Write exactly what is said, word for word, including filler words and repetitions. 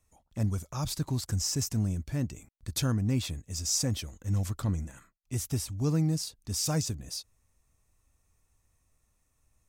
And with obstacles consistently impending, determination is essential in overcoming them. It's this willingness, decisiveness,